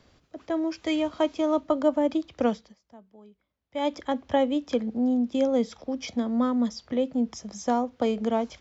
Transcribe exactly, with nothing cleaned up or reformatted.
Потому что я хотела поговорить просто с тобой. Пять отправитель, не делай скучно, мама сплетница в зал поиграть.